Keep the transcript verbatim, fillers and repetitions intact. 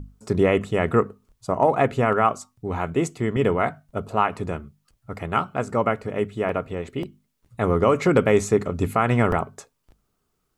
to the A P I group. So all A P I routes will have these two middleware applied to them. Okay, now let's go back to A P I dot P H P and we'll go through the basic of defining a route.